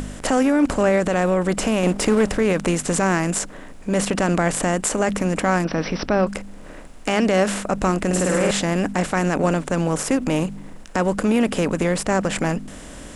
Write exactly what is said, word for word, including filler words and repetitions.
Tell your employer that I will retain two or three of these designs, Mister Dunbar said, selecting the drawings as he spoke. And if, upon consideration, I find that one of them will suit me, I will communicate with your establishment.